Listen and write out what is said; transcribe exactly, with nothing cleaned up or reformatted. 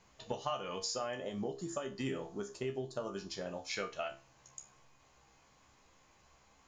Bojado sign a multi-fight deal with cable television channel Showtime.